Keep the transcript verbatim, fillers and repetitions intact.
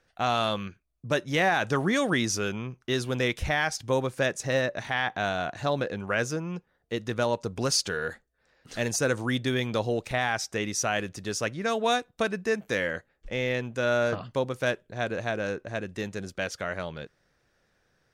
Um, but yeah, the real reason is when they cast Boba Fett's he- ha- uh, helmet in resin, it developed a blister. And instead of redoing the whole cast, they decided to just like, you know what, put a dent there. And uh, huh. Boba Fett had a, had a had a dent in his Beskar helmet.